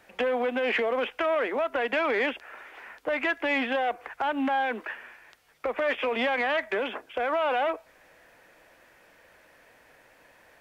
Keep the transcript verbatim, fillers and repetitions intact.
do when they're short of a story. What they do is they get these uh, unknown professional young actors, say, righto,